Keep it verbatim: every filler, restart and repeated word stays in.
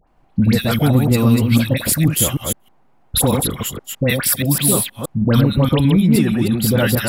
Для такого дела нужна экскурсия. Сколько? Экскурсия? Да мы потом неделю будем собирать